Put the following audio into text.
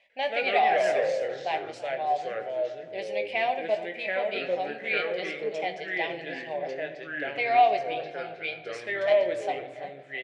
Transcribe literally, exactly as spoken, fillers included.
Nothing at all, sir, replied Mister Malden. There's an account about the people being hungry and discontented down in the north. They are always being hungry and discontented somewhere.